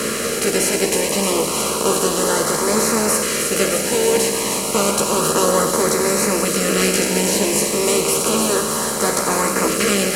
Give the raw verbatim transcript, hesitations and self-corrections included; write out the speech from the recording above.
to the Secretary General of the United Nations. The report, part of our coordination with the United Nations, makes clear that our campaign